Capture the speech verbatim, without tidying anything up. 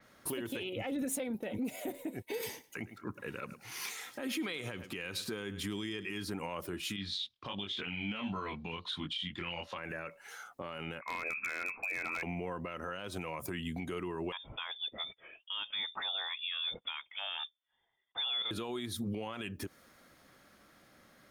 Clear thing. I did the same thing. Things right up. As you may have guessed, uh, Juliet is an author. She's published a number of books, which you can all find out on uh, more about her as an author. You can go to her website. Has always wanted to